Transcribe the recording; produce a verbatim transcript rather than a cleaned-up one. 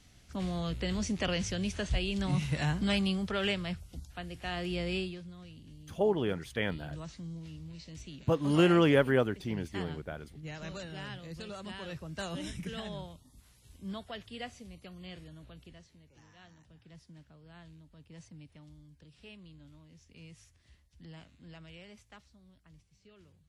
como tenemos intervencionistas ahí, no, yeah. no hay ningún problema, es pan de cada día de ellos, ¿no? Y, totally understand that. Lo hacen muy, muy sencillo. But literally every other team is dealing with that as well. Yeah, bueno, claro, eso pues, lo damos claro. por descontado. Por ejemplo, claro. no cualquiera se mete a un nervio, no cualquiera hace un epidural, no cualquiera hace una caudal, no cualquiera se mete a un trigémino, ¿no? Es, es la, la mayoría del staff son anestesiólogos.